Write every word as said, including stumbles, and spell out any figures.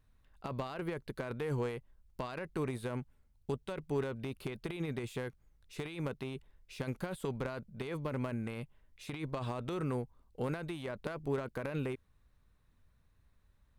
ਆਭਾਰ ਵਿਅਕਤ ਕਰਦੇ ਹੋਏ ਭਾਰਤ ਟੂਰਿਜ਼ਮ ਉੱਤਰ ਪੂਰਬ ਦੀ ਖੇਤਰੀ ਨਿਦੇਸ਼ਕ ਸ਼੍ਰੀਮਤੀ ਸ਼ੰਖਾ ਸੁਭ੍ਰਾ ਦੇਵਬਰਮਨ ਨੇ ਸ਼੍ਰੀ ਬਹਾਦੁਰ ਨੂੰ ਉਨ੍ਹਾਂ ਦੀ ਯਾਤਰਾ ਪੂਰਾ ਕਰਨ ਲਈ